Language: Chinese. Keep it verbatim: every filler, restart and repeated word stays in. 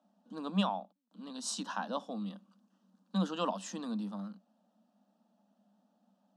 那个庙那个戏台的后面，那个时候就老去那个地方。